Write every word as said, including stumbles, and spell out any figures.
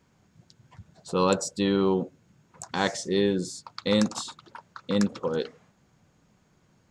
So let's do x is int input